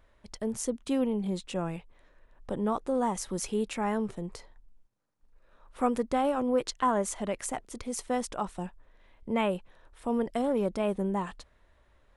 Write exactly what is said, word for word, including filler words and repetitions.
and subdued in his joy, but not the less was he triumphant. From the day on which Alice had accepted his first offer, nay, from an earlier day than that,